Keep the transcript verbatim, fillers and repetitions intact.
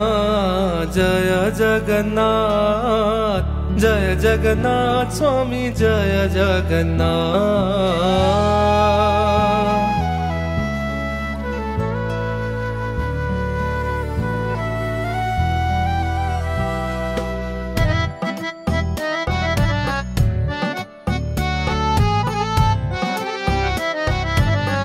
जय जगन्नाथ जय जगन्नाथ स्वामी जय जगन्नाथ।